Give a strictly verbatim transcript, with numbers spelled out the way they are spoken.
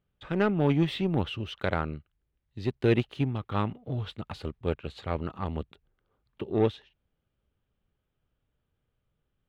ہنا مویوٗسی محسوٗس کران زِ تٲریٖخی مقام اوس نہٕ اصل پٲٹھۍ رژھراونہٕ آمُت تہٕ اوس